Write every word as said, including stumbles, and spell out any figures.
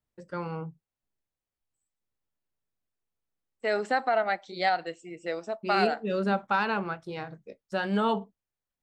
Es como, Se usa para maquillar, decir, se usa sí, para. se usa para maquillarte. O sea, no